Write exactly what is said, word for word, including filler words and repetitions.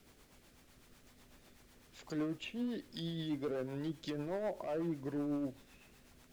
включи игры не кино а игру